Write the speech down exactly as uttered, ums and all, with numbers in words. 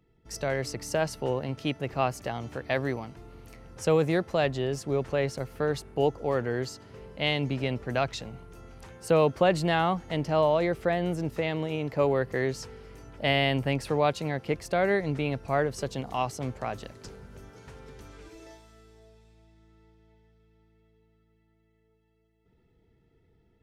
Kickstarter successful and keep the cost down for everyone. So with your pledges, we'll place our first bulk orders and begin production. So pledge now and tell all your friends and family and coworkers. And thanks for watching our Kickstarter and being a part of such an awesome project.